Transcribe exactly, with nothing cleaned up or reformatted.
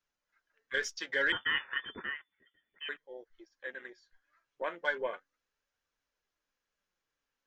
As Tigari all his enemies one by one.